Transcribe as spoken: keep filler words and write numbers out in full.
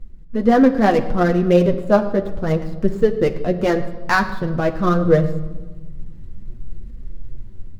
The Democratic Party made its suffrage plank specific against action by Congress.